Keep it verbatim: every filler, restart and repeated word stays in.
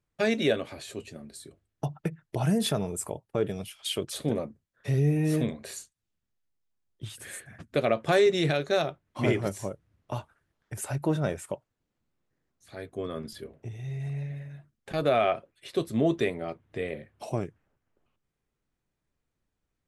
パエリアの発祥地なんですよ。あ、え、バレンシアなんですか？パエリアの発祥地って。そうなん、へそうえ、なんです。いいですね。だからパエリアが名物。はいはいはい。あ、え、最高じゃないですか。最高なんですよ。ええただ、一つ盲点があって、はい。